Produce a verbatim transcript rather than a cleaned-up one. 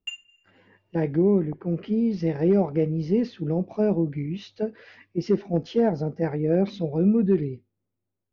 La Gaule conquise est réorganisée sous l'empereur Auguste et ses frontières intérieures sont remodelées.